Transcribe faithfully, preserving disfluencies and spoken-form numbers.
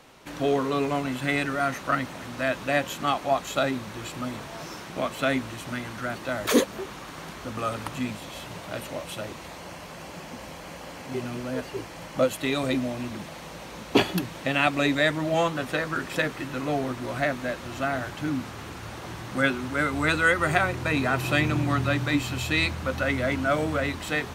pour a little on his head or I sprinkle him. That, that's not what saved this man. What saved this man's right there. The blood of Jesus. That's what saved him. You know that? But still, he wanted to. And I believe everyone that's ever accepted the Lord will have that desire too. Whether, whether ever how it be. I've seen them where they be so sick, but they, they know they accept